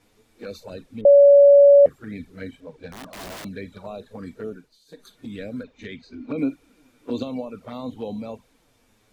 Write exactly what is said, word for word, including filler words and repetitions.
just like me. Free informational pin. Monday, July twenty-third at six p.m. at Jake's in Plymouth. Those unwanted pounds will melt